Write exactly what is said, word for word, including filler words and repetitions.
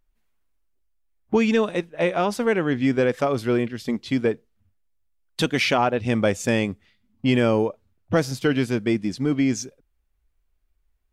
Well, you know, I, I also read a review that I thought was really interesting, too, that took a shot at him by saying, you know, Preston Sturges had made these movies.